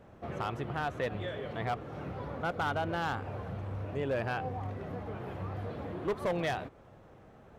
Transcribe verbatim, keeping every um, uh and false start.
สามสิบห้าเซนนะครับหน้าตาด้านหน้านี่เลยฮะรูปทรงเนี่ย